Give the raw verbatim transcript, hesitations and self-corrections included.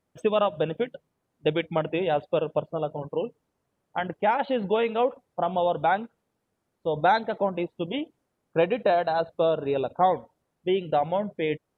receiver of benefit debit ಮಾಡ್ತೀವಿ as per personal account rule, and cash is going out from our bank, so bank account is to be credited as per real account, being the amount paid